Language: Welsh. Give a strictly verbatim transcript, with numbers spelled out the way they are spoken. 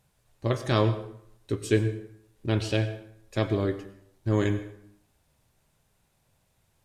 Porthcawl, dwpsyn, nantlle, tabloid, nhywyn